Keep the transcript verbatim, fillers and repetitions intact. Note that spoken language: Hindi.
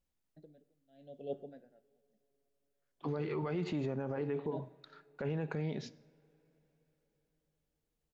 तो मेरे को नाइन ओ क्लॉक को मैं घर आता हूँ अपने। तो वही वही चीज है ना भाई, देखो, मेरा कहीं ना कहीं इस,